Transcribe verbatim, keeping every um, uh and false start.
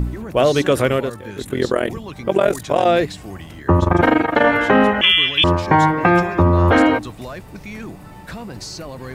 Well, because I know that's good for your brain. God bless. Bye. forty years to relationships and enjoy the milestones of life with you. Come and celebrate.